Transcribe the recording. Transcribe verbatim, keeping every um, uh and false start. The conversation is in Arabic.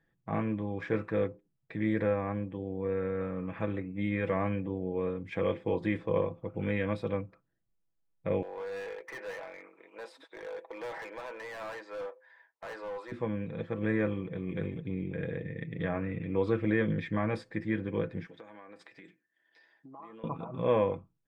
عنده شركة كبيرة، عنده آه، محل كبير، عنده آه، شغال في وظيفة حكومية مثلا، أو آه، كده يعني. الناس كلها حلمها إن هي عايزة عايزة وظيفة من الآخر، اللي هي ال ال ال ال يعني الوظيفة اللي هي مش مع ناس كتير دلوقتي، مش متاحة مع ناس كتير. دي معاك صح. نقطة. أنا آه